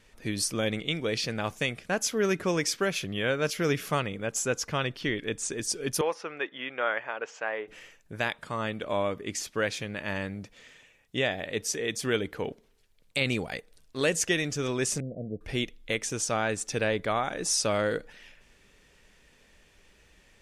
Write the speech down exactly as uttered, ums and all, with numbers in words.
who's learning English, and they'll think, that's a really cool expression, you know, that's really funny, that's that's kind of cute. It's it's it's awesome that you know how to say that kind of expression, and yeah, it's it's really cool. Anyway, let's get into the listen and repeat exercise today, guys. So